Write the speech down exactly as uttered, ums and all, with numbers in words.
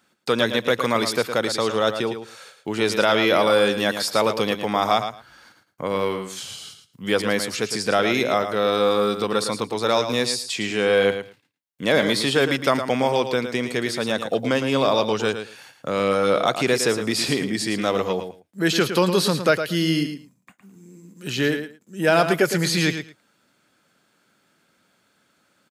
to nejak neprekonali. Steph Curry sa už vrátil, už je zdravý, ale nejak stále to nepomáha. Uh, viac menej sú všetci zdraví, ak uh, dobre som to pozeral dnes, čiže neviem, myslíš, že by tam pomohol ten tým, keby sa nejak obmenil, alebo že uh, aký recept by si, by si im navrhol? Vieš čo, v tomto som taký, že ja napríklad si myslím, že